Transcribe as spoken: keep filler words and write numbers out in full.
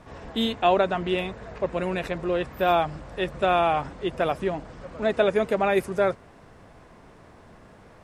y ahora también, por poner un ejemplo, esta, esta instalación. Una instalación que van a disfrutar